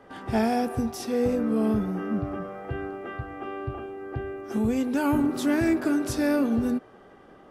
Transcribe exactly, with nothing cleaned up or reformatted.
at the table. We don't drink until the